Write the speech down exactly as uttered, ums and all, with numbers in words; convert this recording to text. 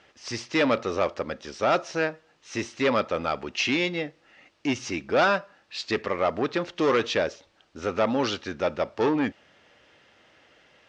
Системата за автоматизация, системата на обучение. И сега ще проработим вторую часть, за да можете да дополнить